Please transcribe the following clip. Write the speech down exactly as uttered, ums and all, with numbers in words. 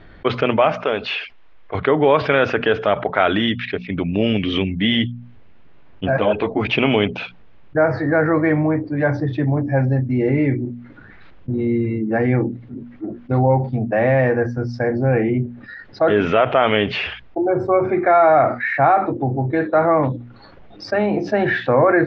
Gostando bastante. Porque eu gosto, né, dessa questão apocalíptica, fim do mundo, zumbi. Então eu tô curtindo muito. Já, já joguei muito, já assisti muito Resident Evil, e aí eu, The Walking Dead, essas séries aí. Só que Exatamente. começou a ficar chato, pô, porque tava sem, sem história.